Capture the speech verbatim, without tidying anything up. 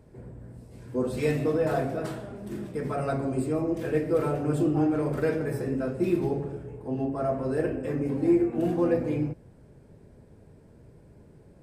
por ciento de actas, que para la Comisión Electoral no es un número representativo como para poder emitir un boletín.